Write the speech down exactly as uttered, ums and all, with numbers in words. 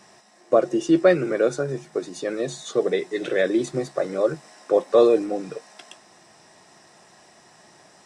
Participa en numerosas exposiciones sobre el realismo español por todo el mundo.